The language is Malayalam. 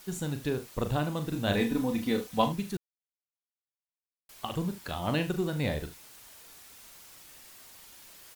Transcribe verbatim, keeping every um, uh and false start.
സെനറ്റ് പ്രധാനമന്ത്രി നരേന്ദ്രമോദിക്ക് വമ്പിച്ചു. അതൊന്ന് കാണേണ്ടത് തന്നെയായിരുന്നു.